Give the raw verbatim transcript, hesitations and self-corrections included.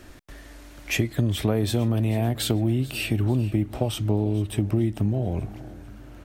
Chickens lay so many eggs a week it wouldn't be possible to breed them all.